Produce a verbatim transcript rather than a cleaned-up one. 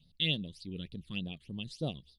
and I'll see what I can find out for myself.